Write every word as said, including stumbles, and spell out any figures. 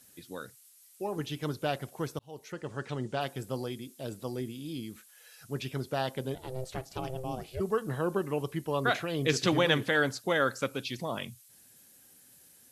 he's worth. Or when she comes back, of course, the whole trick of her coming back is the lady as the Lady Eve. When she comes back and then and then starts telling them all Hubert and Herbert and all the people on right. the train. It's to win him fair and square, except that she's lying.